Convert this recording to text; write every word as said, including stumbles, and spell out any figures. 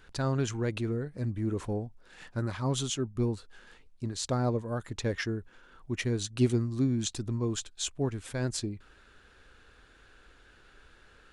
town is regular and beautiful, and the houses are built in a style of architecture which has given Luz to the most sportive fancy.